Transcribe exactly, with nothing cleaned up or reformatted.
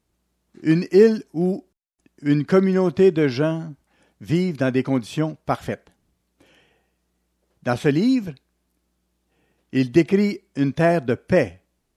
Une île où une communauté de gens vivent dans des conditions parfaites. Dans ce livre, il décrit une terre de paix,